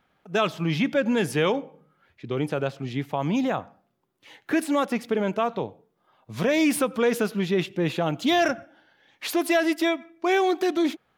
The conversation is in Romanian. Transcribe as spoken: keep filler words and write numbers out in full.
de a-L sluji pe Dumnezeu și dorința de a sluji familia. Câți nu ați experimentat-o? Vrei să pleci să slujești pe șantier și soția zice, băi, unde te duci?